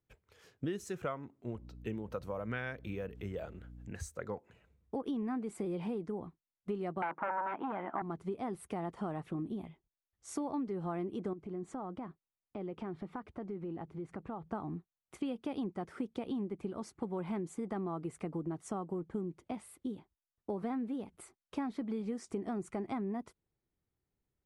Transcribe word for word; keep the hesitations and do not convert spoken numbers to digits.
Vi ser fram emot, emot att vara med er igen nästa gång. Och innan vi säger hej då vill jag bara påminna er om att vi älskar att höra från er. Så om du har en idé till en saga, eller kanske fakta du vill att vi ska prata om, tveka inte att skicka in det till oss på vår hemsida magiska godnattsagor punkt se. Och vem vet, kanske blir just din önskan ämnet